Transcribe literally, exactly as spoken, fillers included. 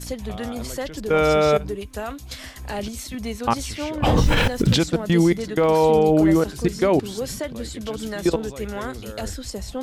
celle de deux mille sept de l'ancien chef de l'État. À l'issue des auditions, le juge d'instruction a décidé de poursuivre Nicolas Sarkozy pour recel de subordination de témoins et association